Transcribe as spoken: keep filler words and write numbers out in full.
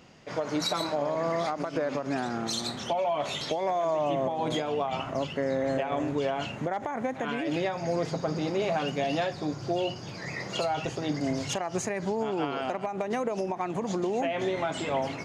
Ekor hitam. Oh, apa tuh ekornya? Polos. Polos. Cipau Jawa. Oke. Okay. Ya Om ya. Berapa harga tadi? Nah, ini yang mulus seperti ini harganya cukup seratus ribu. Seratus ribu. Uh -huh. Terpantaunya udah mau makan full belum? Semi masih Om.